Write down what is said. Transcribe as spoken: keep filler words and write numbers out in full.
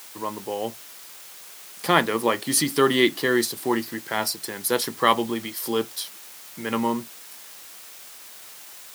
to run the ball. Kind of. Like, you see thirty-eight carries to forty-three pass attempts. That should probably be flipped minimum.